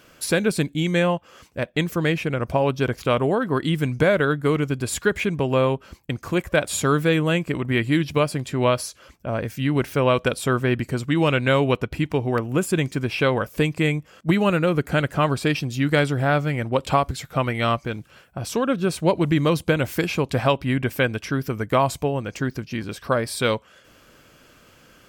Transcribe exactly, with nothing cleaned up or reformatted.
Send us an email at information at apologetics dot org, or even better, go to the description below and click that survey link. It would be a huge blessing to us uh, if you would fill out that survey, because we want to know what the people who are listening to the show are thinking. We want to know the kind of conversations you guys are having and what topics are coming up, and uh, sort of just what would be most beneficial to help you defend the truth of the gospel and the truth of Jesus Christ. So